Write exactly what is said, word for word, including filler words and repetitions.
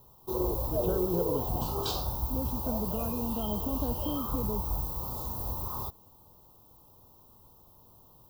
Return re-evolution. This is from The Guardian. Donald Trump has sued cable